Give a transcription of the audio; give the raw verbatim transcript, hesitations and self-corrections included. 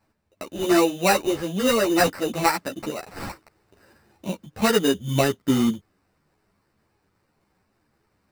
you know, what is really likely to happen to us. Well, part of it might be